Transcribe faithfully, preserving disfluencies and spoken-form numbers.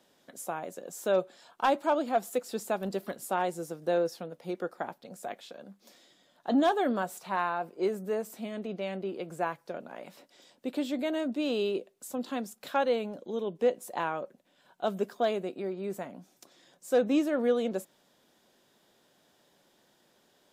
sizes. So I probably have six or seven different sizes of those from the paper crafting section. Another must-have is this handy-dandy X-Acto knife, because you're going to be sometimes cutting little bits out of the clay that you're using. So these are really into